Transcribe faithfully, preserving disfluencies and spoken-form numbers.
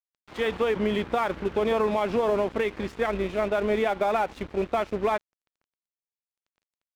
Cei doi militari, plutonierul major Onofrei Cristian din Jandarmeria Galați și fruntașul Vlad